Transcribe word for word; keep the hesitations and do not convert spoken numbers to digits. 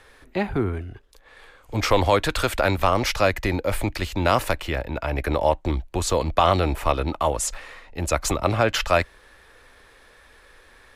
erhöhen. Und schon heute trifft ein Warnstreik den öffentlichen Nahverkehr in einigen Orten. Busse und Bahnen fallen aus. In Sachsen-Anhalt streikt